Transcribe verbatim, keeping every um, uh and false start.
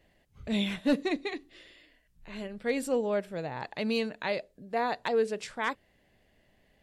And praise the Lord for that. I mean, I that I was attracted